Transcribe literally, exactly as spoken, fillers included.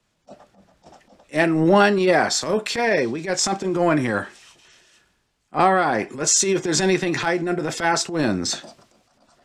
and one yes. Okay, we got something going here. All right, let's see if there's anything hiding under the fast winds.